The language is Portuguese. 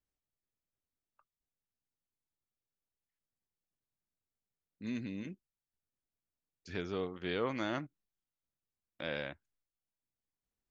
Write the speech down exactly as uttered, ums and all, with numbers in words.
Uhum. Resolveu, né? É.